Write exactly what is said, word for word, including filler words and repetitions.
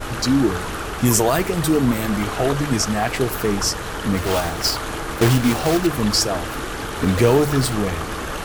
doer. He is like unto a man beholding his natural face in a glass. For he beholdeth himself, and goeth his way,